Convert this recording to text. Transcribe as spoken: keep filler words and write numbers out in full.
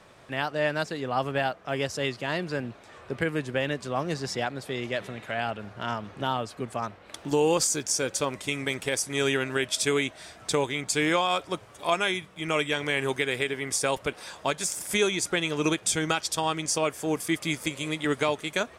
out there, and that's what you love about, I guess, these games. And the privilege of being at Geelong is just the atmosphere you get from the crowd. And um, no, it was good fun. Lawes, it's uh, Tom King, Ben Castagnelia and Reg Tui talking to you. Oh, look, I know you're not a young man who'll get ahead of himself, but I just feel you're spending a little bit too much time inside forward fifty thinking that you're a goal kicker.